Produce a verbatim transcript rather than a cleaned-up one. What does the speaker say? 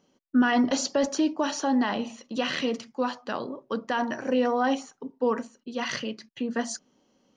Mae'n ysbyty gwasanaeth iechyd gwladol o dan reolaeth Bwrdd Iechyd Prifysgol.